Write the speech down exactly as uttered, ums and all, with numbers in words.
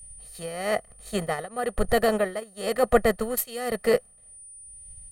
ஏ இந்த அலமாரி புத்தகங்கள்ல ஏகப்பட்ட தூசியா இருக்கு.